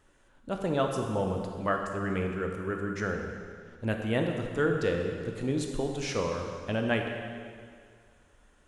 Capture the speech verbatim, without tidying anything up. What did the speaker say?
Nothing else of moment marked the remainder of the river journey, and at the end of the third day the canoes pulled to shore, and a night